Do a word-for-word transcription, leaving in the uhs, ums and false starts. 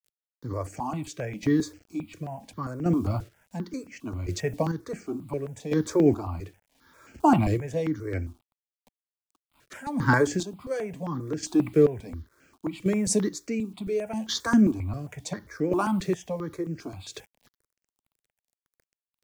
There are five stages, each marked by a number and each narrated by a different volunteer tour guide. My name is Adrian. Town House is a Grade one listed building, which means that it's deemed to be of outstanding architectural and historic interest.